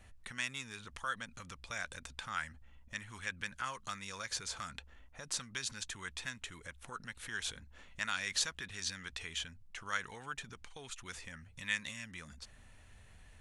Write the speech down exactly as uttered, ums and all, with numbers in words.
commanding the Department of the Platte at the time, and who had been out on the Alexis hunt, had some business to attend to at Fort McPherson, and I accepted his invitation to ride over to the post with him in an ambulance.